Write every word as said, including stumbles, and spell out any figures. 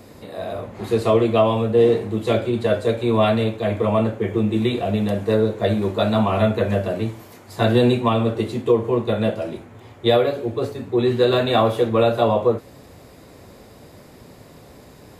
पुसेसावळी गावामध्ये दुचाकी चारचाकी वाहने काही प्रमाणात पेटून दिली आणि नंतर काही लोकांना मारहाण करण्यात आली। सार्वजनिक मालमत्तेची तोडफोड करण्यात आली। यावेळेस उपस्थित पोलीस दलांनी आवश्यक बळाचा वापर